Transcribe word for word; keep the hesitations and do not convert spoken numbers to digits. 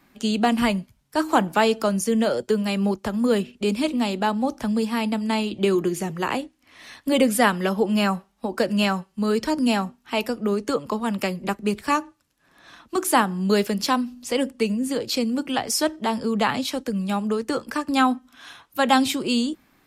ký ban hành, các khoản vay còn dư nợ từ ngày một tháng mười đến hết ngày ba mươi mốt tháng mười hai năm nay đều được giảm lãi. Người được giảm là hộ nghèo, hộ cận nghèo, mới thoát nghèo hay các đối tượng có hoàn cảnh đặc biệt khác. Mức giảm mười phần trăm sẽ được tính dựa trên mức lãi suất đang ưu đãi cho từng nhóm đối tượng khác nhau. Và đáng chú ý,